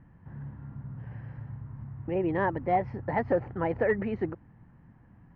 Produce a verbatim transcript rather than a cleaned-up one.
Maybe not, but that's that's a, my third piece of